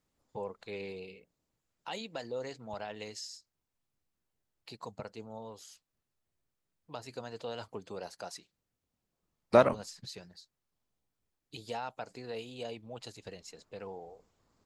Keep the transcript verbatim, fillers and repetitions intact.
porque hay valores morales que compartimos básicamente todas las culturas, casi, con Claro. algunas excepciones. Y ya a partir de ahí hay muchas diferencias, pero